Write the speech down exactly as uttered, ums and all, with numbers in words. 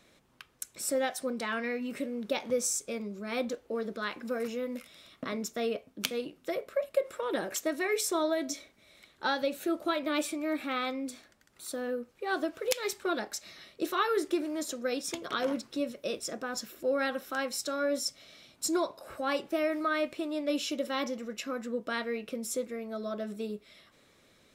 So that's one downer. You can get this in red or the black version, and they they they're pretty good products. They're very solid. Uh, they feel quite nice in your hand. So yeah, they're pretty nice products. If I was giving this a rating, I would give it about a four out of five stars. It's not quite there in my opinion. They should have added a rechargeable battery, considering a lot of the